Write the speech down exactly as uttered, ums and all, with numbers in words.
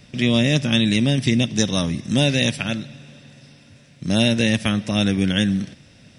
روايات عن الإمام في نقد الراوي. ماذا يفعل ماذا يفعل طالب العلم